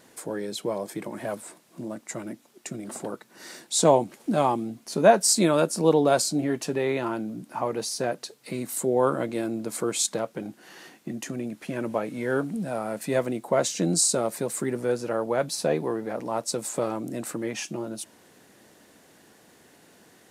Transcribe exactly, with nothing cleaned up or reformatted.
for you as well if you don't have an electronic tuning fork. So um, so that's you know that's a little lesson here today on how to set A four. Again, the first step in in tuning a piano by ear. Uh, if you have any questions, uh, feel free to visit our website where we've got lots of um, information on this.